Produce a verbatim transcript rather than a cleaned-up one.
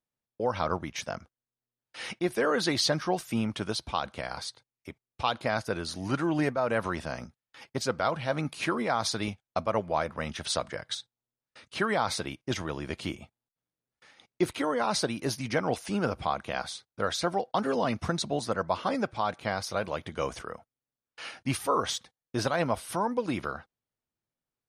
or how to reach them. If there is a central theme to this podcast, a podcast that is literally about everything, it's about having curiosity about a wide range of subjects. Curiosity is really the key. If curiosity is the general theme of the podcast, there are several underlying principles that are behind the podcast that I'd like to go through. The first is that I am a firm believer